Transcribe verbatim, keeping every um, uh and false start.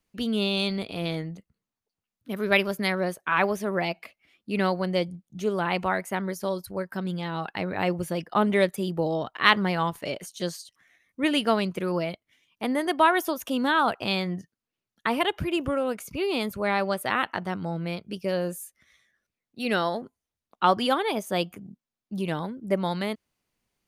being in, and everybody was nervous. I was a wreck. You know, when the July bar exam results were coming out, I, I was like under a table at my office, just really going through it. And then the bar results came out, and I had a pretty brutal experience where I was at at that moment because, you know, I'll be honest, like, you know, the moment